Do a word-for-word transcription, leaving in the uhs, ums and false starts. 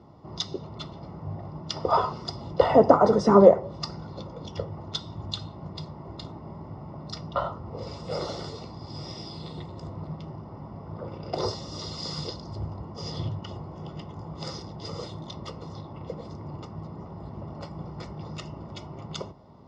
哇，太大这个虾味。